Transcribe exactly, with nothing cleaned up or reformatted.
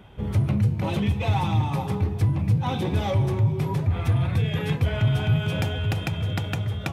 Alida, Alida o.